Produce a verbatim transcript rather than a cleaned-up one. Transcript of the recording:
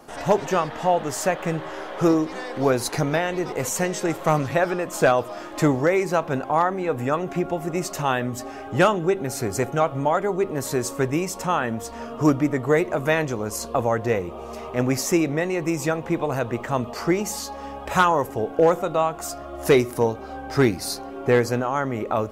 Pope John Paul the Second, who was commanded essentially from heaven itself to raise up an army of young people for these times, young witnesses, if not martyr witnesses for these times, who would be the great evangelists of our day. And we see many of these young people have become priests, powerful, orthodox, faithful priests. There's an army out